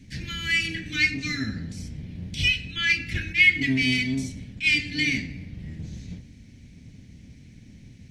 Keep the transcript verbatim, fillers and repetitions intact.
Mind my words, keep my commandments, and live.